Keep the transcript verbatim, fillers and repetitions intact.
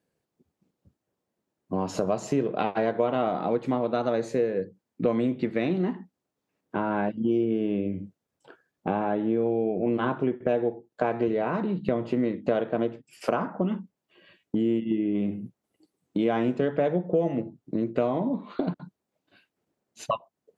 Nossa, vacilo. Aí agora a última rodada vai ser domingo que vem, né? Aí, aí o, o Napoli pega o Cagliari, que é um time teoricamente fraco, né? E, e a Inter pega o Como. Então,